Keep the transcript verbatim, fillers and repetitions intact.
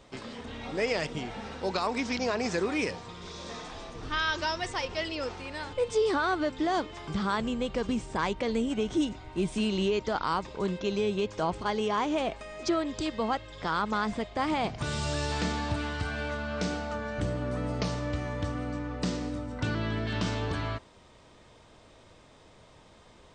नहीं आई, वो गांव की फीलिंग आनी जरूरी है। हाँ, गांव में साइकिल नहीं होती ना। जी हाँ विप्लव, धानी ने कभी साइकिल नहीं देखी, इसीलिए तो आप उनके लिए ये तोहफा ले आए हैं जो उनके बहुत काम आ सकता है।